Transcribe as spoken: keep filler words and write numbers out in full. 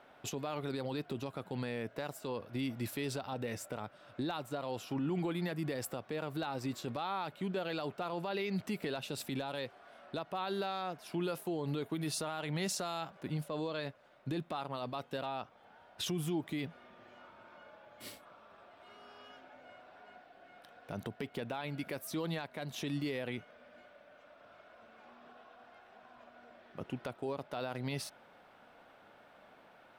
Sovaro, che l'abbiamo detto, gioca come terzo di difesa a destra. Lazzaro sul lungolinea di destra per Vlasic, va a chiudere Lautaro Valenti che lascia sfilare la palla sul fondo e quindi sarà rimessa in favore del Parma, la batterà Suzuki. Tanto Pecchia dà indicazioni a Cancellieri, battuta corta la rimessa